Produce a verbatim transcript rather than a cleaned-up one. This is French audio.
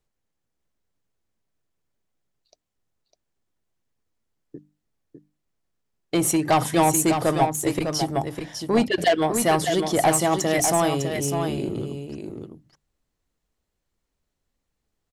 Et c'est qu'influencer comment, effectivement. Oui, totalement. C'est un sujet qui est assez intéressant et, et